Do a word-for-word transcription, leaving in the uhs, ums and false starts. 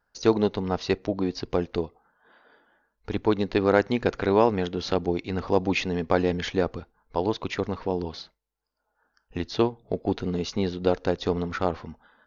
стегнутом на все пуговицы пальто. Приподнятый воротник открывал между собой и нахлобученными полями шляпы полоску черных волос. Лицо, укутанное снизу до рта темным шарфом,